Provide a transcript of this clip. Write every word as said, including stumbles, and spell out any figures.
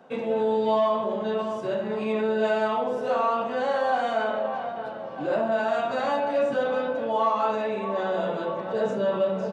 الله نفسا إلا وسعها لها ما كسبت وعليها ما اكتسبت